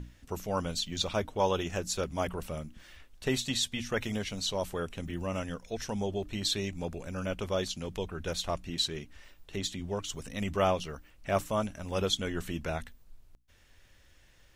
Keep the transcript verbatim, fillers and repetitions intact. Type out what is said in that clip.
performance, use a high-quality headset microphone. Tasty speech recognition software can be run on your ultra-mobile P C, mobile internet device, notebook, or desktop P C. Tasty works with any browser. Have fun and let us know your feedback.